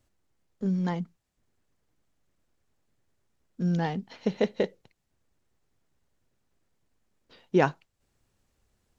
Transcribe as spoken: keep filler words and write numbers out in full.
Nein, nein. Ja,